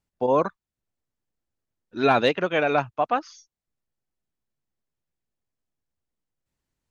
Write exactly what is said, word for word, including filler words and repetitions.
por la D, creo que eran las papas.